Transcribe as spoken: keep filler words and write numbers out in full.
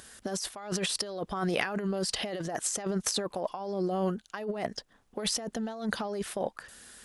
Thus farther still upon the outermost head of that seventh circle all alone, I went, where sat the melancholy folk.